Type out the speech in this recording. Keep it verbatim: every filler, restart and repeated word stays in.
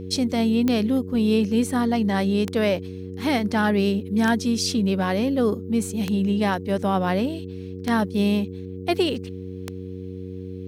ရှင်သန်ရေးနဲ့လူ့အခွင့်အရေးလေးစားလိုက်နာရေးအတွက်အဟန့်အတားတွေအများကြီးရှိနေပါတယ်လို့ Miss Yanghee Lee ကပြောသွားပါတယ်။ဒါအပြင်အဲ့ဒီ